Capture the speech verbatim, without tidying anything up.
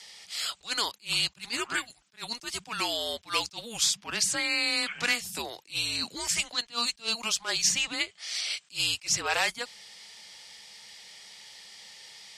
Bueno, eh, primero pre- pregúntalle polo, polo autobús, por ese prezo, eh, un cincuenta e oito euros máis I V E, e que se baralla